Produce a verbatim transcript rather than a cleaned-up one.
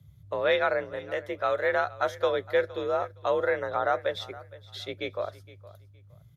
Hogeigarren mendetik aurrera asko ikertu da haurren garapen psikikoaz.